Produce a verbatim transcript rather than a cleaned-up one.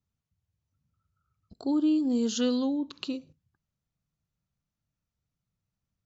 куриные желудки